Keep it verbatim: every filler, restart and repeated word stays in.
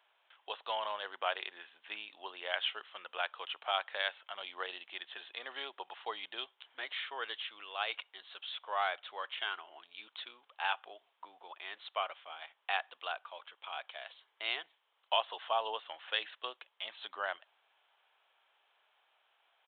What's going on, everybody? It is the Willie Ashford from the Black Culture Podcast. I know you're ready to get into this interview, but before you do, make sure that you like and subscribe to our channel on YouTube, Apple, Google, and Spotify at the Black Culture Podcast. And also follow us on Facebook, Instagram,